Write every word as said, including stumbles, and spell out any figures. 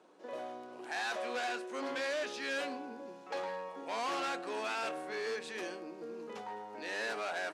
Don't have to ask permission. I wanna go out fishing. Never have